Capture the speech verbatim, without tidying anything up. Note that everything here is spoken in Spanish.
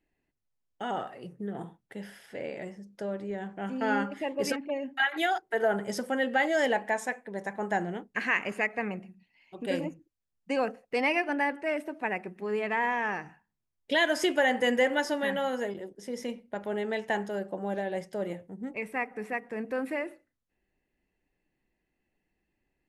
Ay, no, qué fea esa historia. Sí, Ajá. es algo Eso bien fue en feo. el baño, perdón, eso fue en el baño de la casa que me estás contando, ¿no? Ajá, exactamente. Ok. Entonces, digo, tenía que contarte esto para que pudiera... Claro, sí, para entender más o Ah, menos, el- sí, sí, para ponerme al tanto de cómo era la historia. Ujú. exacto, exacto. Entonces,